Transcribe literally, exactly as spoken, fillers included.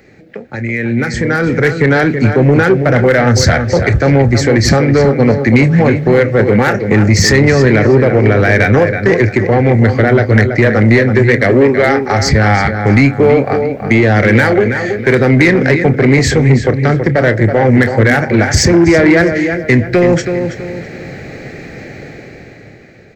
a nivel nacional, regional y comunal para poder avanzar. Estamos visualizando con optimismo el poder retomar el diseño de la ruta por la ladera norte, el que podamos mejorar la conectividad también desde Caburga hacia Colico, vía Renahue, pero también hay compromisos importantes para que podamos mejorar la seguridad vial en todos